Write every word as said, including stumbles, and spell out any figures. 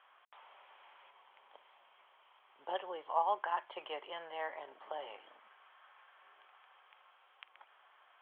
But we've all got to get in there and play.